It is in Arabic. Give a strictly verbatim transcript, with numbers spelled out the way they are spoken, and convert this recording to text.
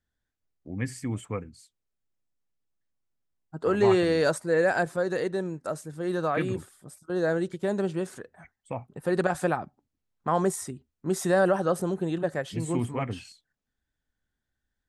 وميسي وسواريز. هتقول أربعة كمان. لي اصل لا الفريق ده قدم، اصل الفريق ده كبروا. ضعيف، اصل الفريق ده امريكي، الكلام ده مش بيفرق. صح. الفريق ده بيعرف يلعب. معه ميسي، ميسي ده الواحد اصلا ممكن يجيب لك عشرين ميسي جون في ماتش. وسواريز.